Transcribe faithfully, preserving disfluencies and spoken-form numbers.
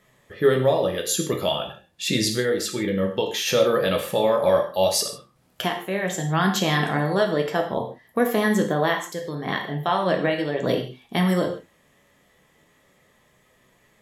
Here in Raleigh at SuperCon. She's very sweet, and her books Shudder and Afar are awesome. Kat Ferris and Ron Chan are a lovely couple. We're fans of The Last Diplomat and follow it regularly, and we look